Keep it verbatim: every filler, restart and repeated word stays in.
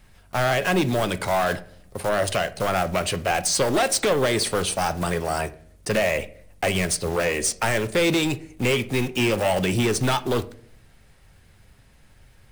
All right, I need more on the card before I start throwing out a bunch of bets. So let's go Rays first five money line today against the Rays. I am fading Nathan Eovaldi. He has not looked